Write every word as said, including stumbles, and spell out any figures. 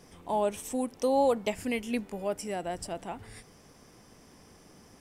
और फूड तो डेफ़िनेटली बहुत ही ज़्यादा अच्छा था।